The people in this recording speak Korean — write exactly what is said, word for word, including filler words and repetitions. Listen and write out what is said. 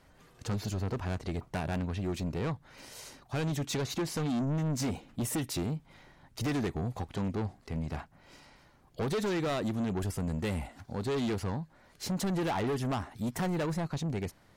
전수조사도 받아들이겠다라는 것이 요지인데요. 과연 이 조치가 실효성이 있는지 있을지 기대도 되고 걱정도 됩니다. 어제 저희가 이분을 모셨었는데 어제에 이어서 신천지를 알려주마 이 탄이라고 생각하시면 되겠습니다.